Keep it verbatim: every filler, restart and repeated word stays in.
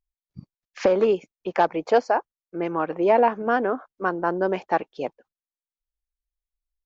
feliz y caprichosa, me mordía las manos mandándome estar quieto.